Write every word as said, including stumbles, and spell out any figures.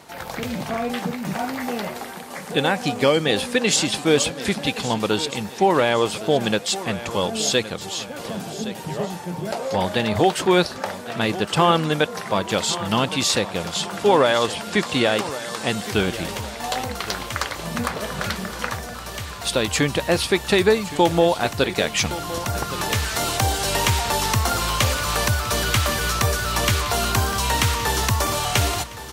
Inaki Gomez finished his first fifty kilometres in four hours, four minutes and twelve seconds, while Danny Hawksworth made the time limit by just ninety seconds, four hours, fifty-eight and thirty. Stay tuned to Asphik T V for more athletic action.